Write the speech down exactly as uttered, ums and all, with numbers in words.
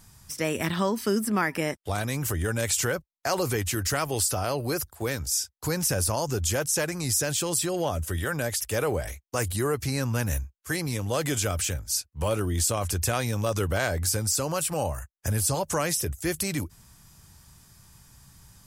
Stay at Whole Foods Market. Planning for your next trip? Elevate your travel style with Quince. Quince has all the jet-setting essentials you'll want for your next getaway, like European linen, premium luggage options, buttery soft Italian leather bags, and so much more. And it's all priced at fifty to